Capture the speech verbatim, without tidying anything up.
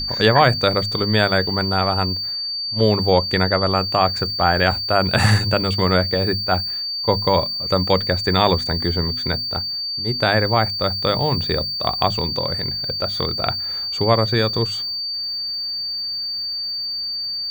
Ja vaihtoehdosta tuli mieleen, kun mennään vähän moonwalkina, kävellään taaksepäin, ja tämän, tämän olisi voinut ehkä esittää koko tämän podcastin alustan kysymyksen, että mitä eri vaihtoehtoja on sijoittaa asuntoihin. Että tässä oli tämä suora sijoitus,